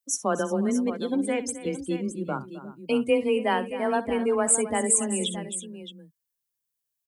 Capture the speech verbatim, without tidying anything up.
Herausforderungen mit ihrem Selbstbild gegenüber. Em ter reidade, ela aprendeu a aceitar a si mesma.